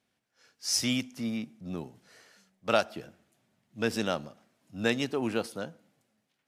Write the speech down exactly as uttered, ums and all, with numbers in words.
Sýtý dnů. Bratia, mezi náma, není to úžasné?